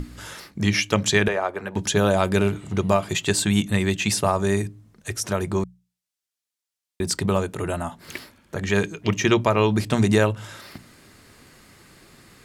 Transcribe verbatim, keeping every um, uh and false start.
Když tam přijede Jágr, nebo přijel Jágr v dobách ještě svý největší slávy extraligový, vždycky byla vyprodaná. Takže určitou paralelu bych tam viděl.